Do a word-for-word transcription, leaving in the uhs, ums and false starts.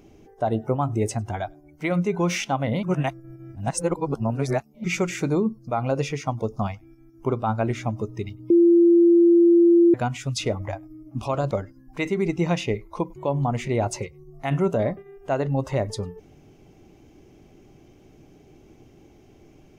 তারই প্রমাণ দিয়েছেন তারা। প্রিয়ন্তী ঘোষ নামে কিশোর শুধু বাংলাদেশের সম্পদ নয়, পুরো বাঙালির সম্পদ তিনি। গান শুনছি আমরা ভরাডর। পৃথিবীর ইতিহাসে খুব কম মানুষেরই আছে, অ্যান্ড্রু ডায়ার তাদের মধ্যে একজন।